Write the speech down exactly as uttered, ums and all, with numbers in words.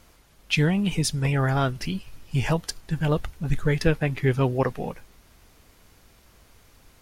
During his mayoralty he helped develop the Greater Vancouver Water Board.